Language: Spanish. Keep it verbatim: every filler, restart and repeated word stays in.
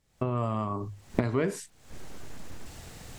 Uh, después,